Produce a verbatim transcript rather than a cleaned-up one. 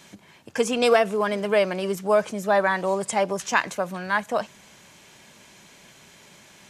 because he knew everyone in the room and he was working his way around all the tables, chatting to everyone, and I thought...